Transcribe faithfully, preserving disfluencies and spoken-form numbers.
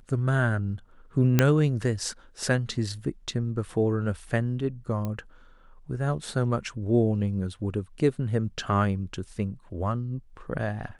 The man who, knowing this, sent his victim before an offended God, without so much warning as would have given him time to think one prayer.